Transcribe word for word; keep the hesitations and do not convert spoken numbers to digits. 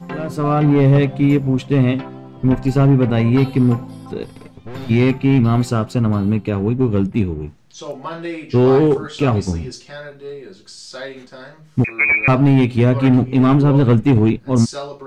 अगला सवाल ये है कि ये पूछते हैं मुफ्ती साहब ही बताइए कि ये कि इमाम साहब से नमाज में क्या हुई, कोई गलती हो गई तो क्या हुक्म? आपने ये किया कि इमाम साहब से गलती हुई और